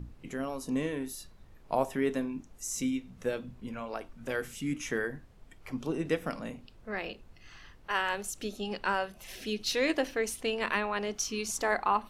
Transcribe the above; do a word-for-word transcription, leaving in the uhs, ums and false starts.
journals and news, all three of them see the, you know, like their future completely differently. Right. Um, speaking of the future, the first thing I wanted to start off